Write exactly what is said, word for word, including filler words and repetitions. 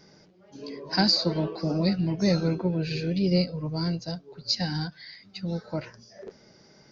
hasubukuwe mu rwego rw ubujurire urubanza ku cyaha cyo gukora